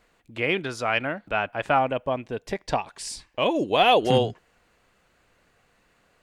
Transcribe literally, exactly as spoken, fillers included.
game designer that I found up on the TikToks. Oh, wow. Well,